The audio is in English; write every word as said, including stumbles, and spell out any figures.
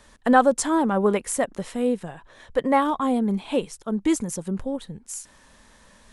Another time I will accept the favour, but now I am in haste on business of importance."